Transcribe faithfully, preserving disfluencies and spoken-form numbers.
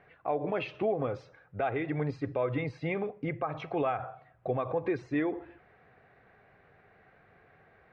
algumas turmas da rede municipal de ensino e particular, como aconteceu